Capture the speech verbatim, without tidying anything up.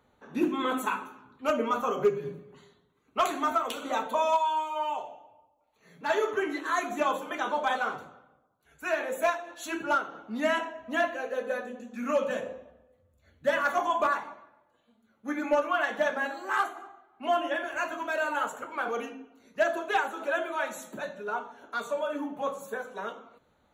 This matter, not the matter of baby. Not the matter of baby at all. Now you bring the idea of to make her go buy land. Say they say sheep land near near the, the, the, the road there. Then I can go buy. With the money when I get my last money, I have to go buy that land, scrape my body. Then today I said, okay, let me go inspect the land. And somebody who bought his first land,